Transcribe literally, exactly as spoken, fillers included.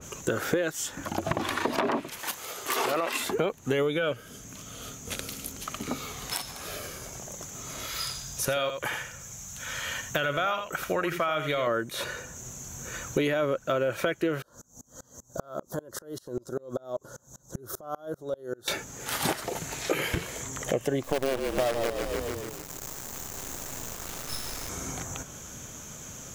the fifth. I don't, oh, there we go. So at about forty-five yards, we have an effective uh, penetration through about through five layers of three quarter of five layers.